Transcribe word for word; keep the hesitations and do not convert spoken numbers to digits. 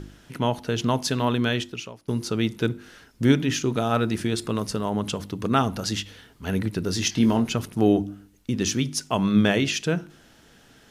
gemacht hast, nationale Meisterschaft und so weiter, würdest du gerne die Fußballnationalmannschaft übernehmen? Das ist, meine Güte, das ist die Mannschaft, die in der Schweiz am meisten